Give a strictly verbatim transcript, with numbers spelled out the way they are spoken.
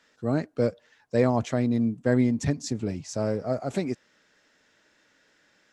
right? But they are training very intensively. So I, I think it's